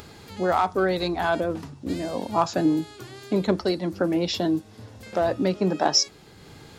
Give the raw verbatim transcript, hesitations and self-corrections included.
We're operating out of, you know, often incomplete information, but making the best